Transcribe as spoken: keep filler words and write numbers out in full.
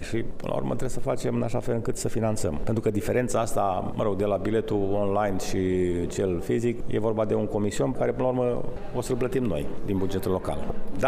Și până la urmă trebuie să facem în așa fel încât să finanțăm. Pentru că diferența asta, mă rog, de la biletul online și cel fizic, e vorba de un comision care până la urmă o să-l plătim noi din bugetul local.